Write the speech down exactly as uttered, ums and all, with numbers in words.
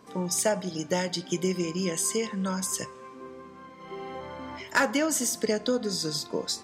responsabilidade que deveria ser nossa. Há deuses para todos os gostos.